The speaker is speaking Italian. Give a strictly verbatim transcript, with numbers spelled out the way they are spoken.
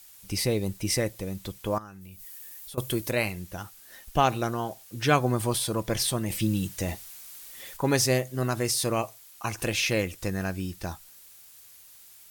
ventisei, ventisette, ventotto anni, sotto i trenta, parlano già come fossero persone finite, come se non avessero altre scelte nella vita.